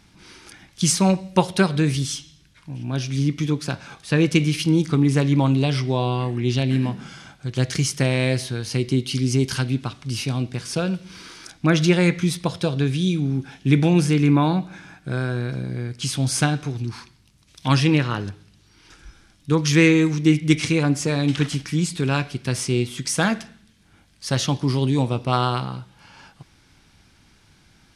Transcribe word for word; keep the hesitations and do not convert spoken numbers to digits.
qui sont porteurs de vie. Moi, je dis plutôt que ça. Ça avait été défini comme les aliments de la joie ou les aliments de la tristesse. Ça a été utilisé et traduit par différentes personnes. Moi, je dirais plus porteurs de vie ou les bons éléments euh, qui sont sains pour nous, en général. Donc, je vais vous dé décrire une, une petite liste là qui est assez succincte, sachant qu'aujourd'hui, on ne va pas...